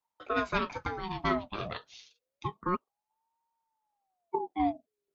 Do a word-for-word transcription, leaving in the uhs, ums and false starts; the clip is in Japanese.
くださる方もいればみたいな。結構、うん、